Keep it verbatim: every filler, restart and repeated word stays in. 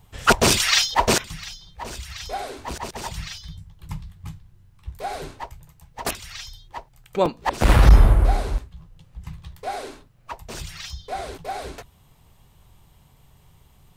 Bump.